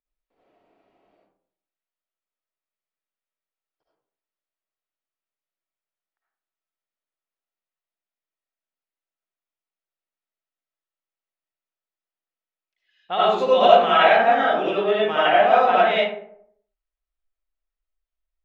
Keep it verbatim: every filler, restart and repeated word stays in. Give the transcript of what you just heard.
हाँ, उसको बहुत मारा था ना, वो लोगों ने मारा था और बाद में